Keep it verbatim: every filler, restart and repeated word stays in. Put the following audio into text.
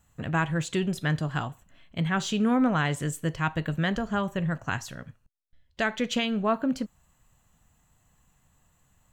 about her students' mental health and how she normalizes the topic of mental health in her classroom. Doctor Chang, welcome to